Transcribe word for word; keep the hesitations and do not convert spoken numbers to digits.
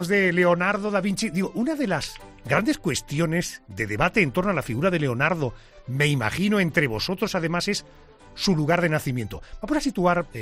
de Leonardo da Vinci. Digo, una de las grandes cuestiones de debate en torno a la figura de Leonardo, me imagino entre vosotros además, es su lugar de nacimiento. Vamos a situar eh,